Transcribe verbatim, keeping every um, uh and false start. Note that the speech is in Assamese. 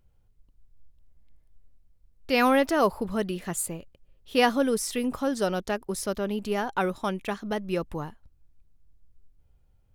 তেওঁৰ এটা অশুভ দিশ আছে, সেয়া হ'ল উচ্ছৃঙ্খল জনতাক উচটনি দিয়া আৰু সন্ত্ৰাসবাদ বিয়পোৱা।